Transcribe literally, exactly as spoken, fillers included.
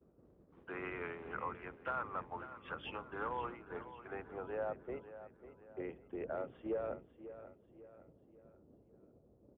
de orientar la movilización de hoy del gremio de A T E este, hacia